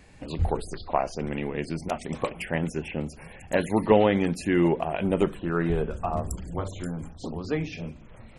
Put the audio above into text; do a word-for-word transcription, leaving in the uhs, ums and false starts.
As of course, this class in many ways is nothing but transitions. As we're going into uh, another period of Western civilization,